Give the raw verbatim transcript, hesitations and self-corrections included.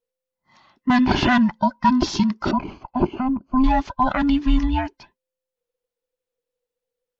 Mae'n rhan o gynllun cwrdd o rhan fwyaf o anifeiliaid.